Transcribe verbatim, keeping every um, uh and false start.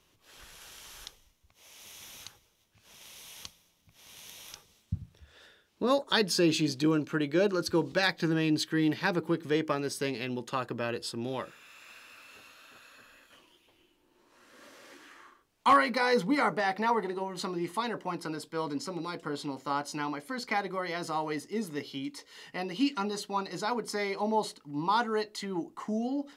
Well, I'd say she's doing pretty good. Let's go back to the main screen, have a quick vape on this thing, and we'll talk about it some more. Alright guys, we are back. Now we're going to go over some of the finer points on this build and some of my personal thoughts. Now my first category, as always, is the heat. And the heat on this one is, I would say, almost moderate to cool